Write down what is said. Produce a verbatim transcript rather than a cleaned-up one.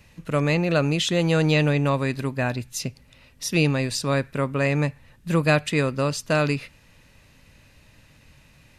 promenila mišljenje o njenoj novoj drugarici. Svi imaju svoje probleme, drugačije od ostalih,